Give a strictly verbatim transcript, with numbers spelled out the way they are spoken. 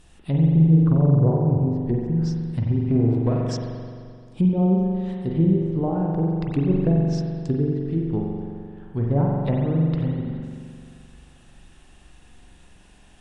Anything had gone wrong in his business and he feels vexed, he knows that he is liable to give offense to these people without ever intending it.